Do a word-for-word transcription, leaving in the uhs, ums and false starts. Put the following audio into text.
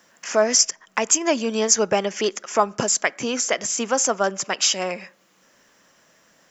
First, I think the unions will benefit from perspectives that the civil servants might share.